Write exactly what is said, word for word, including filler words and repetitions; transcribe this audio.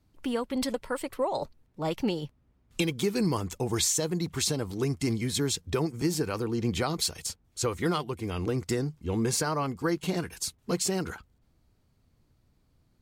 be open to the perfect role, like me. In a given month, over seventy percent of LinkedIn users don't visit other leading job sites. So if you're not looking on LinkedIn, you'll miss out on great candidates like Sandra.